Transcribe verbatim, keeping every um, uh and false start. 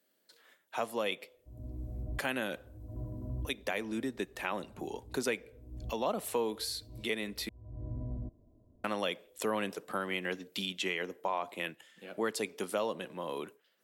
have like kind of like diluted the talent pool. Because like a lot of folks get into kind of like thrown into Permian or the D J or the Bakken, yeah. where it's like development mode.